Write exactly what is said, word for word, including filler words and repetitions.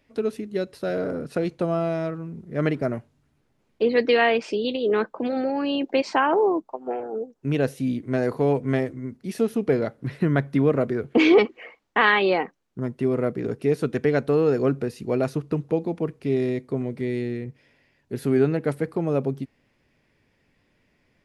pero sí ya sa- sabéis tomar americano. Eso te iba a decir, y no es como muy pesado, como... Mira, sí, me dejó, me hizo su pega, me activó rápido, Ah, ya. me activó rápido. Es que eso te pega todo de golpes, igual asusta un poco porque es como que el subidón del café es como de a poquito.